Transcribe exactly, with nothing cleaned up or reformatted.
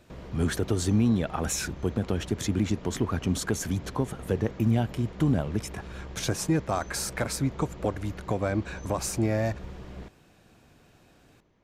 My už jste to zmínil, ale pojďme to ještě přiblížit posluchačům. Skrz Vítkov vede i nějaký tunel, vidíte? Přesně tak, skrz Vítkov pod Vítkovem vlastně